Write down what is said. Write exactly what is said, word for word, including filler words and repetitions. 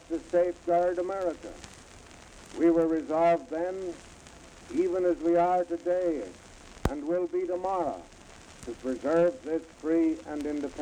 to safeguard America. We were resolved then, even as we are today, and will be tomorrow, to preserve this free and independent